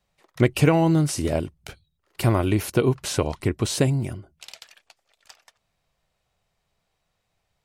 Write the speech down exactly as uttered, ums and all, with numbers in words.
Med kranens hjälp kan han lyfta upp saker på sängen.